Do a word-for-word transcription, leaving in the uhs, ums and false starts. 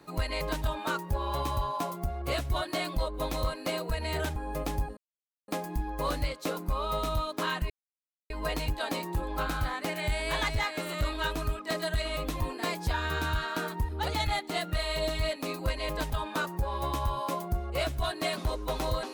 wene toto mako epone ngopongo ne wene one choko kari wene toni tunga ala chaki tunga ngunu tetere nguna cha ojene tebe ni wene toto mako epone ngopongo